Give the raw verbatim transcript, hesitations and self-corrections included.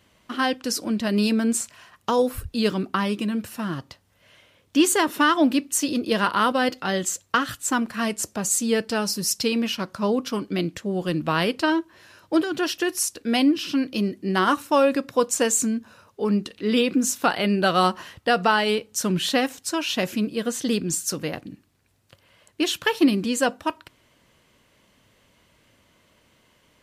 innerhalb des Unternehmens auf ihrem eigenen Pfad. Diese Erfahrung gibt sie in ihrer Arbeit als achtsamkeitsbasierter systemischer Coach und Mentorin weiter und unterstützt Menschen in Nachfolgeprozessen und Lebensveränderer dabei, zum Chef, zur Chefin ihres Lebens zu werden. Wir sprechen in dieser Podcast